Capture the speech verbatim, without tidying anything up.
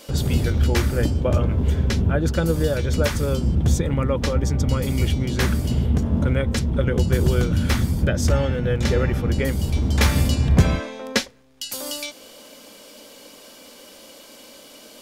speak and forward play, but um, I just kind of, yeah, I just like to sit in my locker, listen to my English music, connect a little bit with that sound and then get ready for the game.